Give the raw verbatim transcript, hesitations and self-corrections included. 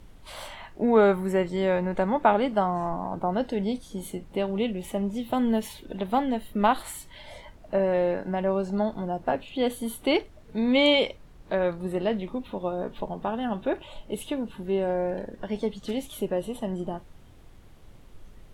où euh, vous aviez euh, notamment parlé d'un, d'un atelier qui s'est déroulé le samedi vingt-neuf, le vingt-neuf mars. Euh, malheureusement, on n'a pas pu y assister, mais euh, vous êtes là du coup pour, euh, pour en parler un peu. Est-ce que vous pouvez euh, récapituler ce qui s'est passé samedi dernier ?